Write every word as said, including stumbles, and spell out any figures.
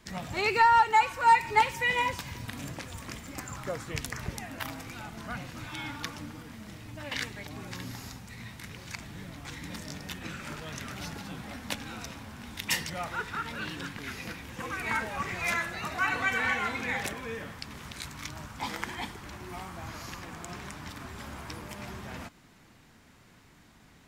There you go. Nice work. Nice finish. Go, Steve. Good job. Over here. Over here. Right, right, right. Over here. Over here.